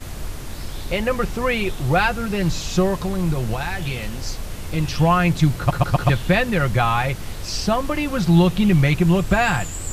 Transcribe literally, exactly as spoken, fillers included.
And number three, rather than circling the wagons and trying to defend their guy, somebody was looking to make him look bad.